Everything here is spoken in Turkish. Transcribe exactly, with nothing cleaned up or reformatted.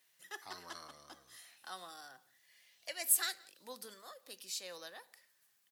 Ama. Ama. Evet, sen buldun mu peki şey olarak?